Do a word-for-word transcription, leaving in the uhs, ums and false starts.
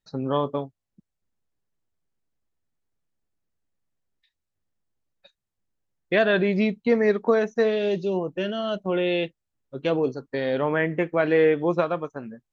सुन रहा होता हूँ। यार अरिजीत के मेरे को ऐसे जो होते हैं ना थोड़े, क्या बोल सकते हैं, रोमांटिक वाले वो ज्यादा पसंद है।